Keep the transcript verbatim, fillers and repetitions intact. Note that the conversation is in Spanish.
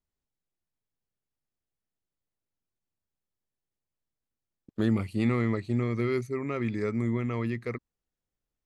Me imagino, me imagino, debe ser una habilidad muy buena. Oye, Carlos.